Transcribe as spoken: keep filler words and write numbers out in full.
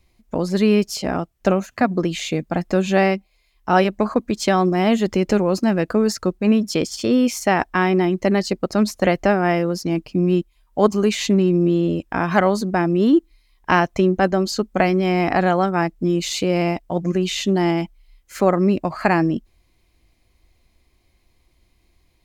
pozrieť troška bližšie, pretože je pochopiteľné, že tieto rôzne vekové skupiny detí sa aj na internete potom stretávajú s nejakými odlišnými hrozbami a tým pádom sú pre ne relevantnejšie odlišné formy ochrany.